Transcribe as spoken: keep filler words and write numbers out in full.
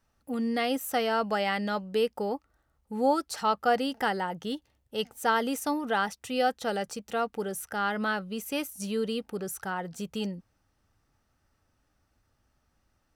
उन्नाइस सय बयान्नब्बेको वो छकरीका लागि एकचालिसौँ राष्ट्रिय चलचित्र पुरस्कारमा विशेष ज्युरी पुरस्कार जितिन्।